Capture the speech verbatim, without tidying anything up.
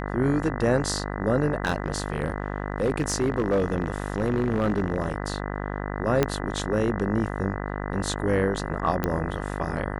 Through the dense London atmosphere, they could see below them the flaming London lights, lights which lay beneath them in squares and oblongs of fire.